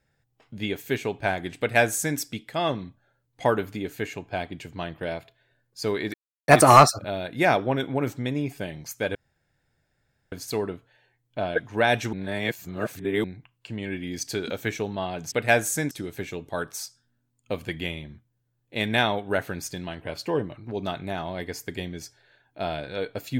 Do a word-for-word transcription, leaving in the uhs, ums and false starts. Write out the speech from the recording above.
the official package, but has since become part of the official package of Minecraft. So it that's awesome. Uh, yeah, one of, one of many things that have sort of uh, graduated communities to official mods, but has since to official parts of the game, and now referenced in Minecraft Story Mode. Well, not now. I guess the game is uh, a, a few